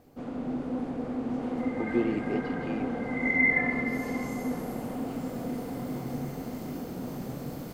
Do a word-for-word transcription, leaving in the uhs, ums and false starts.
Убери эти деньги.